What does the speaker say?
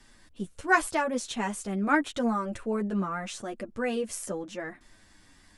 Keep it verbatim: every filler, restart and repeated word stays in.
He thrust out his chest and marched along toward the marsh like a brave soldier.